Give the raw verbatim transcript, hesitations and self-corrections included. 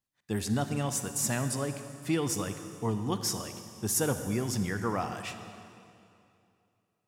There's nothing else that sounds like, feels like, or looks like the set of wheels in your garage.